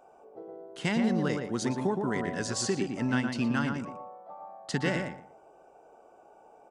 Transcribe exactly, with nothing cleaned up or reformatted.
Canyon Lake was incorporated as a city in nineteen ninety. Today,